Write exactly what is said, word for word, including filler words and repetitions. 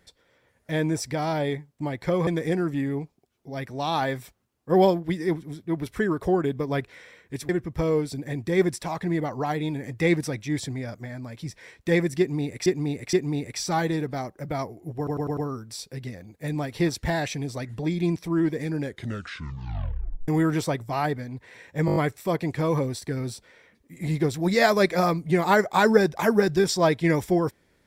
And this guy, my co in the interview, like live, or well, we it was, it was pre-recorded, but like it's David Pepose, and, and David's talking to me about writing, and, and David's like juicing me up, man. Like he's David's getting me, getting me, getting me excited about about words again, and like his passion is like bleeding through the internet connection. And we were just like vibing, and my fucking co-host goes, he goes, well, yeah, like um, you know, I I read I read this like you know for.